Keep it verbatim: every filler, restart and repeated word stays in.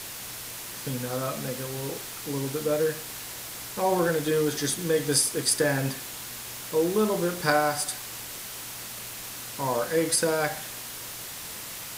clean that up, make it a little, a little bit better. All we're going to do is just make this extend a little bit past our egg sac.